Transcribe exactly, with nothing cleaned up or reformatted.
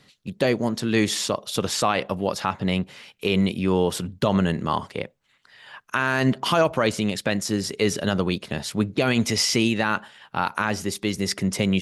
You don't want to lose so, sort of sight of what's happening in your sort of dominant market. And high operating expenses is another weakness. We're going to see that uh, as this business continues